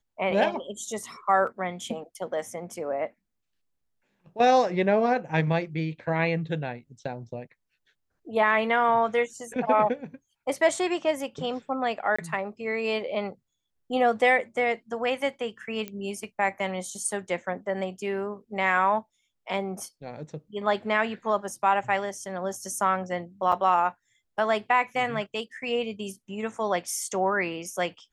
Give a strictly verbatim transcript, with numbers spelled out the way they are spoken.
And, yeah. and it's just heart-wrenching to listen to it. Well, you know what? I might be crying tonight, it sounds like. Yeah, I know. There's just, uh, especially because it came from like our time period, and you know, they're they're the way that they created music back then is just so different than they do now. And yeah, it's a- you know, like now you pull up a Spotify list and a list of songs and blah blah. But like back then, mm-hmm. like they created these beautiful like stories, like